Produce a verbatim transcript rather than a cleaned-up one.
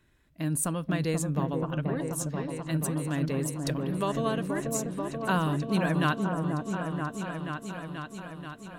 And some of my and days involve a lot of words, and some of my days don't involve a lot of words. Um, you know, I'm not, I'm not, you know, I'm not, you know, I'm not, you know, I'm not, you know, I'm not, you know.